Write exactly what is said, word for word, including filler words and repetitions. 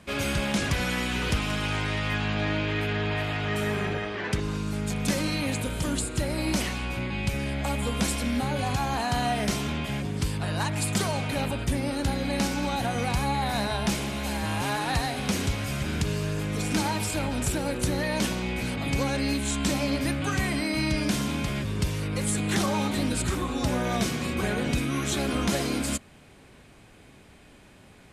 This cruel world where illusion reigns.